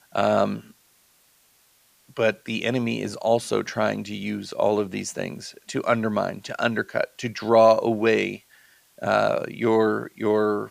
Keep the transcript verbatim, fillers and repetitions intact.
Um, but the enemy is also trying to use all of these things to undermine, to undercut, to draw away uh, your your